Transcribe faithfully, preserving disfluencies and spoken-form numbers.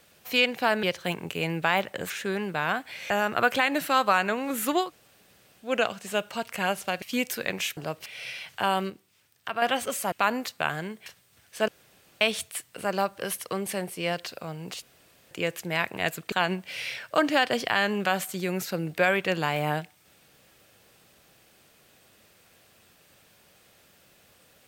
Auf jeden Fall Bier trinken gehen, weil es schön war. Ähm, aber kleine Vorwarnung, so wurde auch dieser Podcast, weil viel zu entspannt. Ähm, aber das ist halt Bandbahn. Echt salopp ist, unzensiert und die jetzt merken, also dran und hört euch an, was die Jungs von Buried Alive